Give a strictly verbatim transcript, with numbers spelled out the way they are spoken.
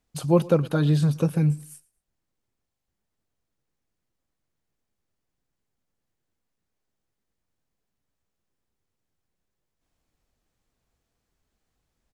سبورتر بتاع جيسون ستاثام.